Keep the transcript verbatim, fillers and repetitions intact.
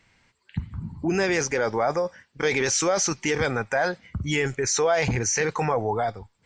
Una vez graduado, regresó a su tierra natal y empezó a ejercer como abogado.